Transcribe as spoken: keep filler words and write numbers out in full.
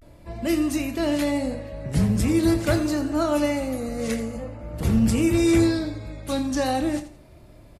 നെഞ്ചിതളെ നെഞ്ചിൽ കൊഞ്ചുന്നോളെ പുഞ്ചിരിയിൽ പൊഞ്ചാറ്